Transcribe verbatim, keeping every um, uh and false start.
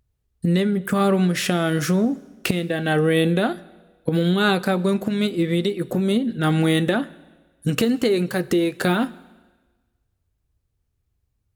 n'emitwaro mushanju kenda na rwenda omu mwaka gw'enkumi ibiri ikumi na mwenda nk'enteekateeka